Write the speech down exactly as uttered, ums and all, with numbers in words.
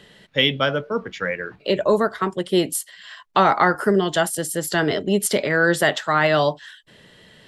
paid by the perpetrator. It overcomplicates our, our criminal justice system. It leads to errors at trial.